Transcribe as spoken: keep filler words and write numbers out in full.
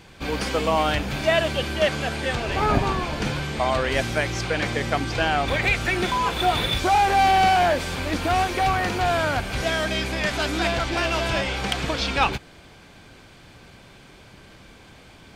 Towards the line. That is a definite penalty. R E F X Spinnaker comes down. We're hitting the bottom. British! He can't go in there. There it is. It's a second penalty. Pushing up.